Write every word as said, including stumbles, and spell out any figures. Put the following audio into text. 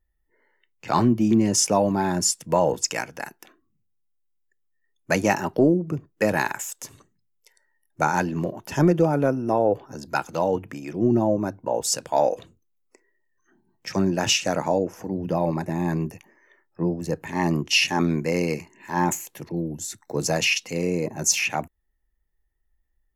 که آن دین اسلام است باز گردد. و یعقوب برفت و المعتمد علی الله از بغداد بیرون آمد با سپاه. چون لشکرها فرود آمدند روز پنج شنبه هفت روز گذشته از شب